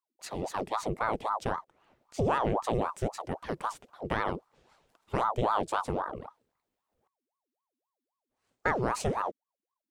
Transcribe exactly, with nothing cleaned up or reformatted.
从小就很高的听众，只要有订阅自己的 podcast 频道，会第二追踪我们。二我是老